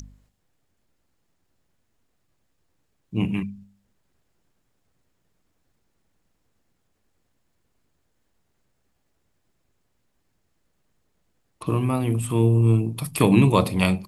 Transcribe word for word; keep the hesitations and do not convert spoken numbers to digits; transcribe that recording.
응, 응. 그럴 만한 요소는 딱히 없는 것 같아. 그냥